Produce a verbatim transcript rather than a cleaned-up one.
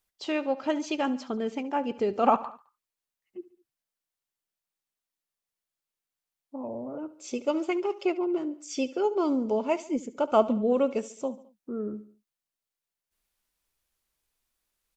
출국 한 시간 전에 생각이 들더라고. 어, 지금 생각해보면 지금은 뭐 할 수 있을까? 나도 모르겠어. 음.